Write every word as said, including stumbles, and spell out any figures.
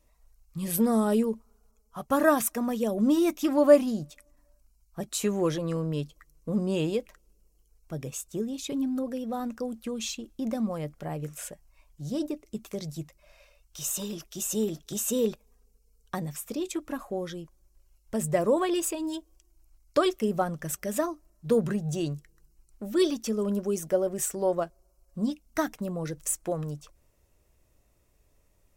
Не знаю. А Параска моя умеет его варить? Отчего же не уметь? Умеет. Погостил еще немного Иванка у тещи и домой отправился. Едет и твердит: «Кисель, кисель, кисель!» А навстречу прохожий. Поздоровались они. Только Иванка сказал «добрый день». Вылетело у него из головы слово. Никак не может вспомнить.